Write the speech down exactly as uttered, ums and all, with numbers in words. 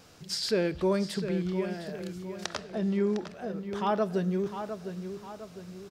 It's uh, going to be uh, a new uh, part of the new part of the new part of the new